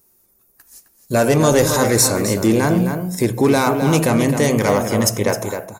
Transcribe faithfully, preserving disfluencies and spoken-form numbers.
La demo de Harrison y Dylan circula únicamente en grabaciones pirata.